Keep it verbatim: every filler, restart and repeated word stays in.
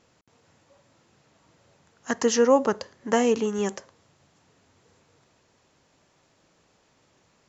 а ты же робот да или нет